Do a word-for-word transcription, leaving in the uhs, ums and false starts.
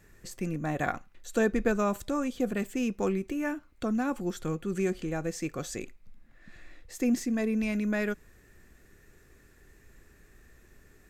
στην ημέρα. Στο επίπεδο αυτό είχε βρεθεί η πολιτεία τον Αύγουστο του δύο χιλιάδες είκοσι. Στην σημερινή ενημέρωση